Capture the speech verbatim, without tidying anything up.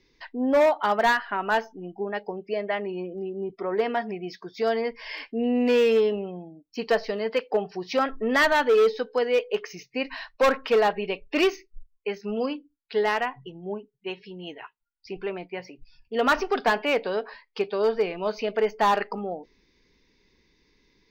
No habrá jamás ninguna contienda, ni, ni, ni problemas, ni discusiones, ni situaciones de confusión. Nada de eso puede existir porque la directriz es muy clara y muy definida. Simplemente así. Y lo más importante de todo, que todos debemos siempre estar como